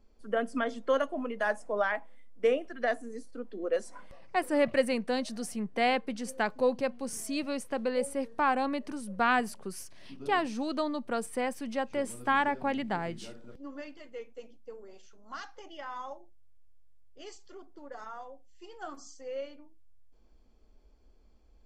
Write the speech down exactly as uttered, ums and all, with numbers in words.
estudantes, mas de toda a comunidade escolar dentro dessas estruturas. Essa representante do Sintep destacou que é possível estabelecer parâmetros básicos que ajudam no processo de atestar a qualidade. No meu entender, tem que ter o eixo material, estrutural, financeiro